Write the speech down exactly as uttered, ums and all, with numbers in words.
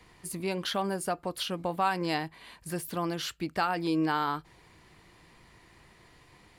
Zwiększone zapotrzebowanie ze strony szpitali na